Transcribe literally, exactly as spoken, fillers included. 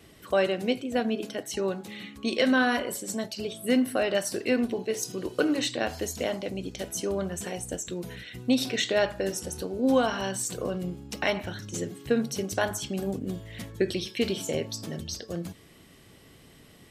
Freude mit dieser Meditation. Wie immer ist es natürlich sinnvoll, dass du irgendwo bist, wo du ungestört bist während der Meditation. Das heißt, dass du nicht gestört bist, dass du Ruhe hast und einfach diese fünfzehn, zwanzig Minuten wirklich für dich selbst nimmst. Und